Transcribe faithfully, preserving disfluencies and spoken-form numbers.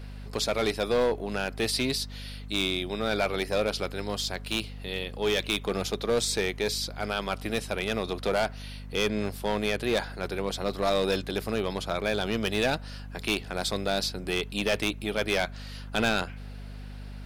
pues ha realizado una tesis, y una de las realizadoras la tenemos aquí, eh, hoy aquí con nosotros, eh, que es Ana Martínez Arellano, doctora en foniatría. La tenemos al otro lado del teléfono y vamos a darle la bienvenida aquí a las ondas de Irati y Ratia. Ana,